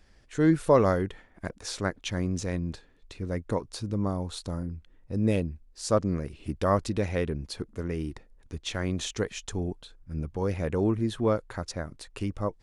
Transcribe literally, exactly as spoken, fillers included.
Drew followed at the slack chain's end till they got to the milestone, and then, suddenly, he darted ahead and took the lead. The chain stretched taut, and the boy had all his work cut out to keep up